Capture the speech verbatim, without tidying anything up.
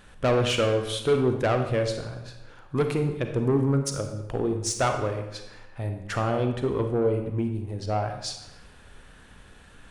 Balashov stood with downcast eyes, looking at the movements of Napoleon's stout legs and trying to avoid meeting his eyes.